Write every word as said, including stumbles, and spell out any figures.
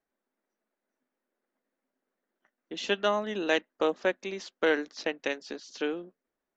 You should only let perfectly spelled sentences through.